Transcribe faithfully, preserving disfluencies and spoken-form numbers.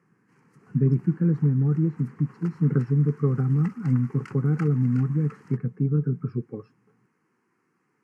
Verifica les memòries i fitxes resum de programa a incorporar a la memòria explicativa del pressupost.